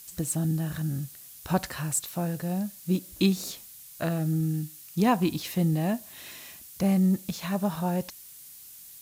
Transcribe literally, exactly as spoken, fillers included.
besonderen Podcast-Folge, wie ich, ähm, ja, wie ich finde. Denn ich habe heute